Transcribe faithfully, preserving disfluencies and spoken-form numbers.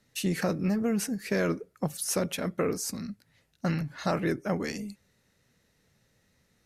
She had never heard of such a person, and hurried away.